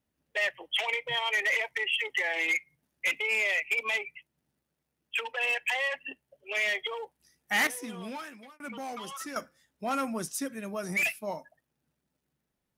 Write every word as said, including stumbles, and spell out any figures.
that's from twenty down in the F S U game, and then he makes two bad passes when you actually one one of the ball was tipped. One of them was tipped and it wasn't his fault.